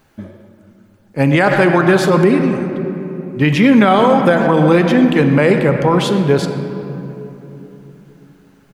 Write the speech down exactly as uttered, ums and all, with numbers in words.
And yet they were disobedient. Did you know that religion can make a person disobedient?